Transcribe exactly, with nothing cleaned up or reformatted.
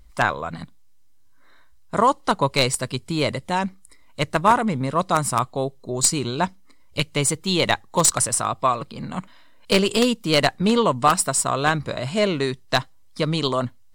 tällainen. Rottakokeistakin tiedetään, että varmimmin rotan saa koukkuu sillä, ettei se tiedä, koska se saa palkinnon. Eli ei tiedä, milloin vastassa on lämpöä ja hellyyttä ja milloin